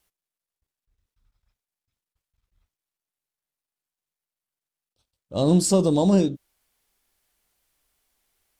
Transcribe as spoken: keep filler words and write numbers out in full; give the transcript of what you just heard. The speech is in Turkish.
Anımsadım ama